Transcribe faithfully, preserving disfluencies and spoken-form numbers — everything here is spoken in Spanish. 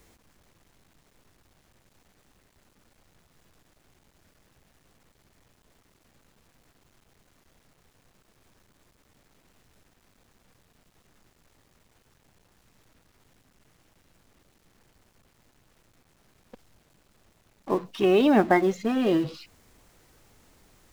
Ok, me parece